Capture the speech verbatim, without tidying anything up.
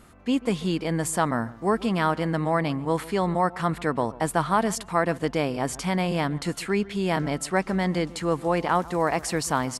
Beat the heat in the summer. Working out in the morning will feel more comfortable, as the hottest part of the day is ten A M to three P M It's recommended to avoid outdoor exercise